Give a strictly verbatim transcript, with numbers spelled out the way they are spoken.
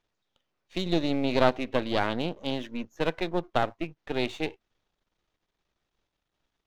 Figlio di immigrati italiani, è in Svizzera che Gottardi cresce